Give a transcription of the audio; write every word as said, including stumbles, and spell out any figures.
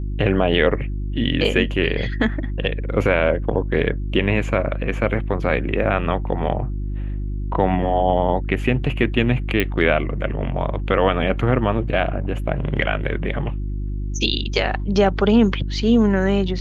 el mayor y sé Eh, que, eh, o sea, como que tienes esa, esa responsabilidad, ¿no? Como, como que sientes que tienes que cuidarlo de algún modo. Pero bueno, ya tus hermanos ya, ya están grandes, digamos. sí, ya, ya por ejemplo, sí, uno de ellos